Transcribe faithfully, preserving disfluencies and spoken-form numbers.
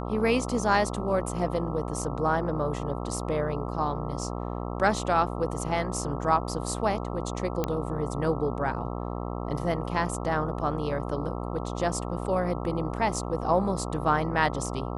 He raised his eyes towards heaven with the sublime emotion of despairing calmness, brushed off with his hand some drops of sweat which trickled over his noble brow, and then cast down upon the earth a look which just before had been impressed with almost divine majesty.